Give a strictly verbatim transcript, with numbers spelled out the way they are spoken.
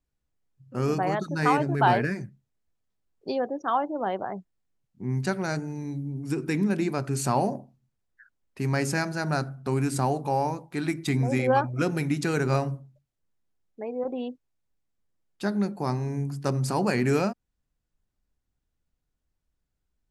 Ừ, Vậy cuối là tuần thứ sáu này hay thứ tháng mười bảy bảy? đấy. Đi vào thứ sáu hay thứ bảy vậy? Ừ, chắc là dự tính là đi vào thứ sáu. Thì mày xem xem là tối thứ sáu có cái lịch trình Mấy gì đứa? mà lớp mình đi chơi được không? Mấy đứa đi? Chắc là khoảng tầm sáu bảy đứa.